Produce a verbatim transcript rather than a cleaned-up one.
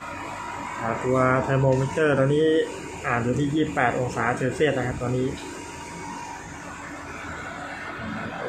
ตัวเทอร์โมมิเตอร์ตอนนี้อ่านอยู่ที่ยี่สิบแปดองศาเซลเซียสนะครับตอนนี้